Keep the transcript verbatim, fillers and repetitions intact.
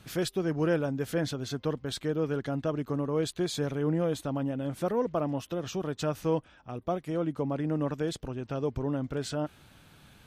Festo de Burela, en defensa del sector pesquero del Cantábrico Noroeste, se reunió esta mañana en Ferrol para mostrar su rechazo al parque eólico marino Nordés proyectado por una empresa